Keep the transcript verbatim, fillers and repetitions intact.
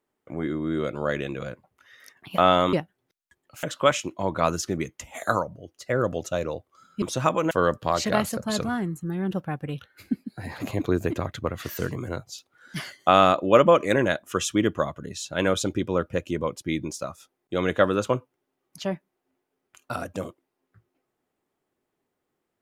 We we went right into it. Yeah. Um, yeah. Next question. Oh God, this is gonna be a terrible, terrible title. Yeah. So how about for a podcast? Should I supply episode? Blinds in my rental property? I can't believe they talked about it for thirty minutes. Uh, what about internet for suited properties? I know some people are picky about speed and stuff. You want me to cover this one? Sure. Uh, don't.